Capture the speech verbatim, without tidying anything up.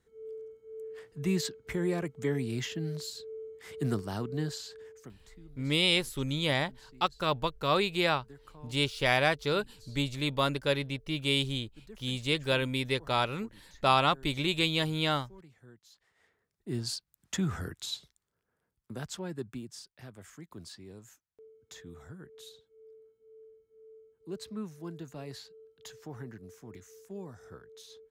These periodic variations in the loudness from two में एह् सुनियै हक्का-बक्का होई गेआ जे शैह्‌रै च बिजली बंद करी दित्ती गेई ही की जे गर्मी दे कारण तारां पिघली गेइयां हियां। is two hertz. That's why the beats have a frequency of two hertz. Let's move one device to four hundred forty-four hertz.